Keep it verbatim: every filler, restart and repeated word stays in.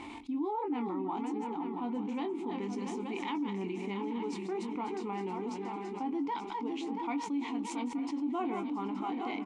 You will remember, Watson, how the dreadful business of the Abernethy family was first brought to my notice by the depth which the parsley had sunk into the butter upon a hot day.